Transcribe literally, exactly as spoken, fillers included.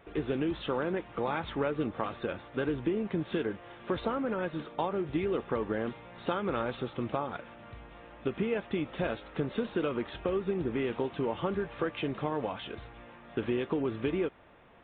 is a new ceramic glass resin process that is being considered for Simonize's auto dealer program, Simonize System five. The P F T test consisted of exposing the vehicle to one hundred friction car washes. The vehicle was video